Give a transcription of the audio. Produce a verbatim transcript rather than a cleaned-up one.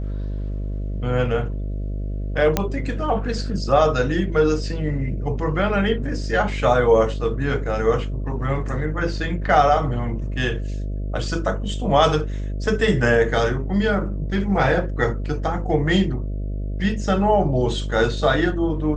É, né? É, eu vou ter que dar uma pesquisada ali, mas assim, o problema não é nem ver se achar, eu acho, sabia, cara? Eu acho que o problema para mim vai ser encarar mesmo, porque acho que você está acostumado. Você tem ideia, cara? Eu comia. Teve uma época que eu tava comendo pizza no almoço, cara. Eu saía do, do